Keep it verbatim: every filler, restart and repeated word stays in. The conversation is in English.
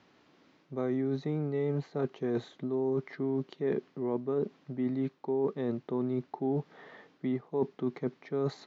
By using Names such as Loh Choo Kiat Robert Billy Koh and Tony Khoo We Hope to capture